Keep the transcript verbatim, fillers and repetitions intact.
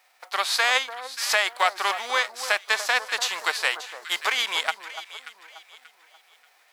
quattro sei sei quattro due sette sette cinque sei. I primi